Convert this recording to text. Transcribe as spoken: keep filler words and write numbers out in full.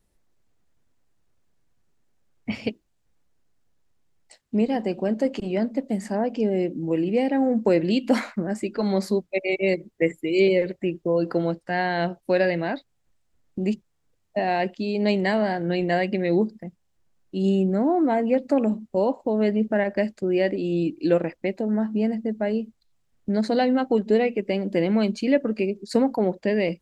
Mira, te cuento que yo antes pensaba que Bolivia era un pueblito, así como súper desértico y como está fuera de mar. Dije, aquí no hay nada, no hay nada que me guste. Y no, me ha abierto los ojos venir para acá a estudiar y lo respeto más bien este país. No son la misma cultura que ten- tenemos en Chile porque somos como ustedes.